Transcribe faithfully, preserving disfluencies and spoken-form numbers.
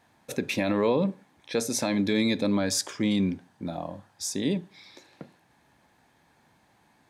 the piano roll, just as I'm doing it on my screen now. See?